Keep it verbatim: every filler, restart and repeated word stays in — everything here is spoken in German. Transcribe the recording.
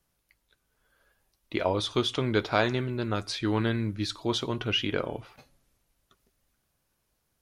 Die Ausrüstung der teilnehmenden Nationen wies große Unterschiede auf.